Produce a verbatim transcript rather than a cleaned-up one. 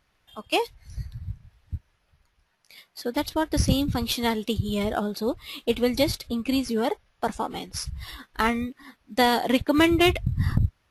Okay, so that's what the same functionality here also. It will just increase your performance, and the recommended